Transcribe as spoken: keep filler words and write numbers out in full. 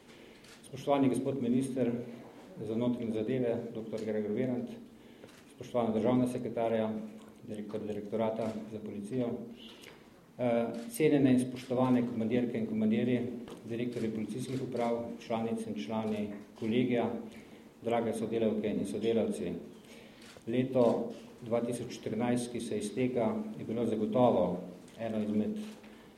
Spoštovani gospod minister za notranje zadeve, doktor Gregor Virant, spoštovana državna sekretarja, direktor direktorata za policijo, cenjene in spoštovane komandirke in komandirji, direktorji policijskih uprav, članice in člani kolegija, drage sodelavke in sodelavci. Leto dva tisoč štirinajst, ki se izteka, je bilo zagotovo eno izmed